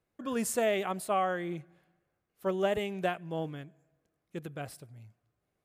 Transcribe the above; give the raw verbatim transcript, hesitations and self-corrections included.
verbally say, I'm sorry for letting that moment get the best of me.